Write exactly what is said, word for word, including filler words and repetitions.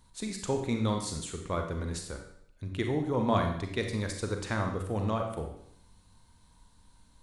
"Cease talking nonsense," replied the minister, "and give all your mind to getting us to the town before nightfall."